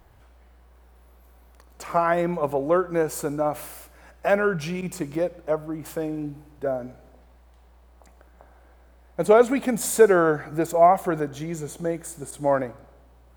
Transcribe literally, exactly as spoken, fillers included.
time of alertness, enough energy to get everything done. And so as we consider this offer that Jesus makes this morning,